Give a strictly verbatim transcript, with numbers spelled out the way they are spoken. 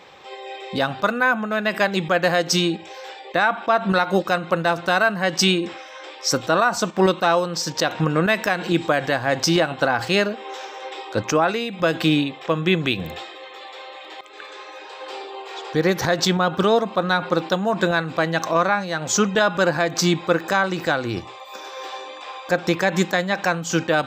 yang pernah menunaikan ibadah haji dapat melakukan pendaftaran haji setelah sepuluh tahun sejak menunaikan ibadah haji yang terakhir, kecuali bagi pembimbing. Spirit Haji Mabrur pernah bertemu dengan banyak orang yang sudah berhaji berkali-kali. Ketika ditanyakan sudah